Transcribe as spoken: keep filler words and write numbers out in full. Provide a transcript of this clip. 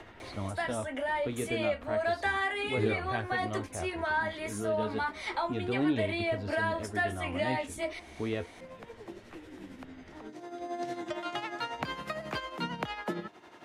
Start сыграйте вратари, в момент оптимали сома, а у меня внутри Brawl Stars сыграйте.